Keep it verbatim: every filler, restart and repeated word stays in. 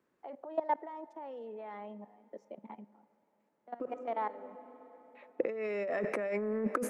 El pollo a la plancha y ya, y no, entonces, ay, no. Tengo que hacer algo. Eh, acá en Costa